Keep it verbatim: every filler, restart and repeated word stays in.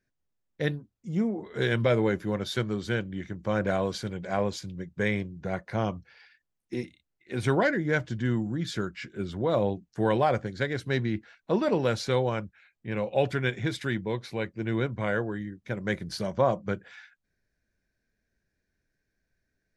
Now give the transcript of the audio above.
And you, and by the way, if you want to send those in, you can find Allison at allison mcbain dot com. It, as a writer, you have to do research as well for a lot of things. I guess maybe a little less so on, you know, alternate history books like The New Empire, where you're kind of making stuff up. But